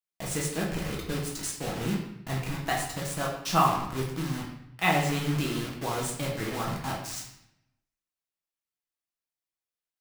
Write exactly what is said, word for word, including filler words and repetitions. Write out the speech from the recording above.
sister played hostess for me, and confessed herself charmed with Eve, as indeed was everyone else.